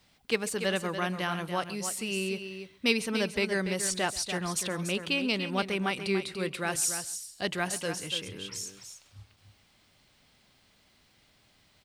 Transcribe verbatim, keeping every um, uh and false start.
give us a bit of a rundown of what you see, maybe some of the bigger missteps journalists are making and what they might do to address address those issues.